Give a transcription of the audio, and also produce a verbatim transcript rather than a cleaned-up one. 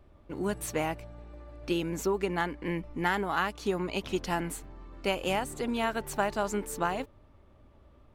Uhrzwerg, dem sogenannten Nanoacium equitans, der erst im Jahre zweitausendzwei